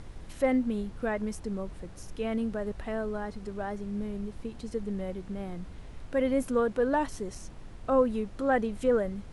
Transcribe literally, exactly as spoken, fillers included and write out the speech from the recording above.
"Defend me!" cried Mister Mogford, scanning by the pale light of the rising moon the features of the murdered man. "But it is Lord Bellasis! Oh, you bloody villain!